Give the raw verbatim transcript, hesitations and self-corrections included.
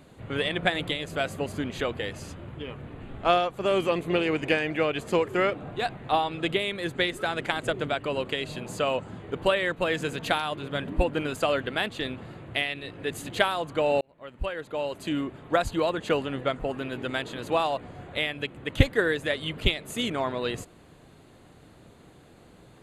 For the Independent Games Festival Student Showcase. Yeah. Uh, for those unfamiliar with the game, do you want to just talk through it? Yeah. Um, the game is based on the concept of echolocation. So the player plays as a child who's been pulled into this other dimension, and it's the child's goal, or the player's goal, to rescue other children who've been pulled into the dimension as well. And the, the kicker is that you can't see normally.